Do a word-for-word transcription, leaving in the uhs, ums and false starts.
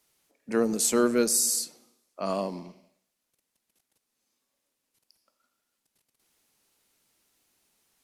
during the service. Um,